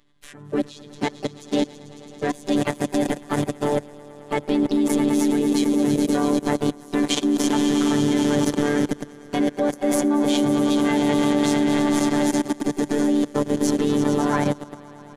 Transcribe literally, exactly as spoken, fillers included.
which at the tip, resting at the tip of the boat, had been easily swayed to and fro by the exertions of the continuous bird, and it was this motion which had at first impressed us with the belief of its being alive.